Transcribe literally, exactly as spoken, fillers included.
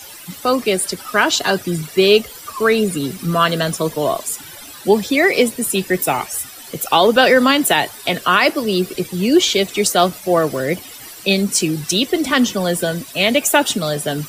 focus to crush out these big, crazy, monumental goals? Well, here is the secret sauce. It's all about your mindset. And I believe if you shift yourself forward into deep intentionalism and exceptionalism,